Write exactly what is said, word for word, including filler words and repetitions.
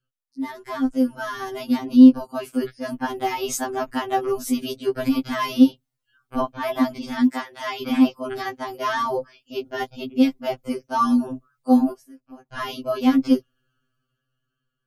นักข่าวตื่นว่าระยะนี้บ่ค่อยฝืดเคืองปานใดสำหรับการดำรงชีวิตอยู่ประเทศไทยเพราะภายหลังที่ทางการไทยได้ให้คนงานต่างดาวเฮ็ดบัตรเฮ็ดเวียกแบบถูกต้องก็รู้สึกปลอดภัยบ่ย้านถึก